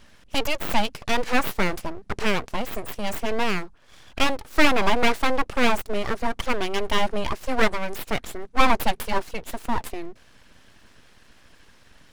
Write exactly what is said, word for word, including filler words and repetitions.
He did seek, and has found him, apparently, since he is here now. And finally, my friend apprised me of your coming and gave me a few other instructions relative to your future fortune.